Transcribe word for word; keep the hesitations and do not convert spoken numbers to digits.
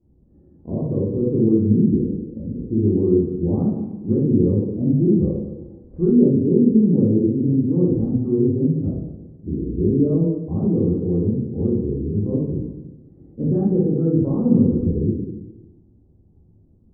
Also, click the word Media, and you'll see the words Watch, Radio, and TiVo. Three engaging ways you can enjoy Pastor Ray's insights via video, audio recording, or daily devotions. In fact, at the very bottom of the page,